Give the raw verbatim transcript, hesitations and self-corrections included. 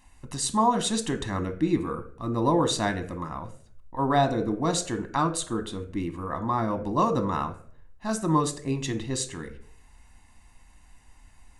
But the smaller sister town of Beaver, on the lower side of the mouth, or rather the western outskirts of Beaver, a mile below the mouth, has the most ancient history.